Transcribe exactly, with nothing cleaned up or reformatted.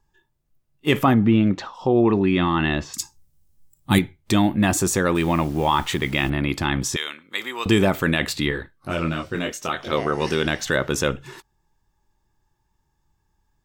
If I'm being totally honest, I don't necessarily want to watch it again anytime soon. Maybe we'll do that for next year. I don't know. For next October, we'll do an extra episode.